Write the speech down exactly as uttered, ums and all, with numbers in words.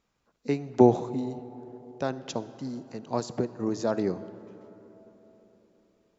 Eng Boh Kee, Tan Chong Tee and Osbert Rozario.